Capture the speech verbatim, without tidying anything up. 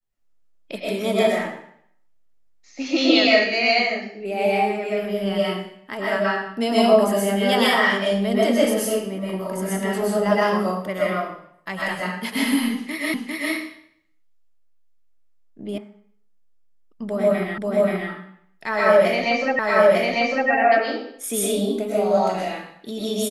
Espineta. Sí, Sí, es bien. bien, bien, bien, bien. Ahí va. Medio como que se me venía en mente, no sé, me, como que se me puso en blanco, pero ahí está. Bien. Bueno, bueno. A ver, ¿Tenés una, a ver. ¿Tenés una para mí? Sí, Sí, tengo tengo otra. otra. Y